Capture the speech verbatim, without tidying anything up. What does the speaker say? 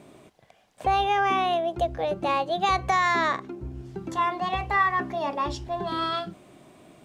最後まで見てくれてありがとう。チャンネル登録よろしくね。